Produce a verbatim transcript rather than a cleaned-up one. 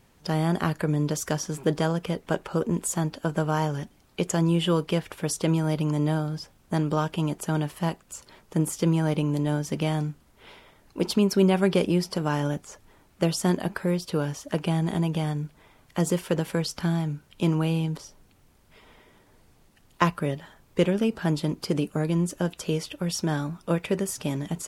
Diane Ackerman discusses the delicate but potent scent of the violet, its unusual gift for stimulating the nose, then blocking its own effects, then stimulating the nose again. Which means we never get used to violets. Their scent occurs to us again and again, as if for the first time, in waves. Acrid, bitterly pungent to the organs of taste or smell, or to the skin, et cetera.